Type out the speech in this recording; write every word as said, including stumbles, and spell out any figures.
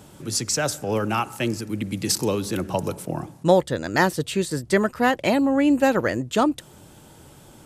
was successful are not things that would be disclosed in a public forum. Moulton, a Massachusetts Democrat and Marine veteran, jumped